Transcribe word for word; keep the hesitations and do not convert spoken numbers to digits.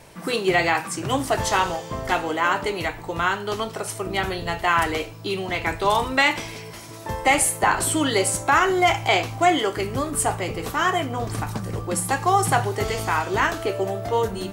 Quindi ragazzi, non facciamo cavolate, mi raccomando, non trasformiamo il Natale in un'ecatombe. Testa sulle spalle, è quello che non sapete fare, non fatelo. Questa cosa potete farla anche con un po' di